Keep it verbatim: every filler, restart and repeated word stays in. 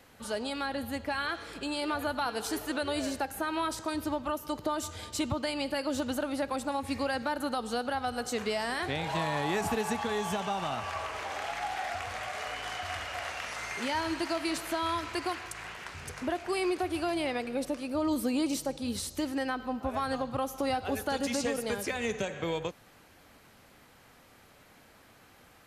że nie ma ryzyka i nie ma zabawy. Wszyscy będą jeździć tak samo, aż w końcu po prostu ktoś się podejmie tego, żeby zrobić jakąś nową figurę. Bardzo dobrze, brawa dla ciebie. Pięknie, jest ryzyko, jest zabawa. Ja bym tylko, wiesz co, tylko brakuje mi takiego, nie wiem, jakiegoś takiego luzu. Jedziesz taki sztywny, napompowany po prostu jak u stary wygórniak. Ale to dzisiaj specjalnie tak było, bo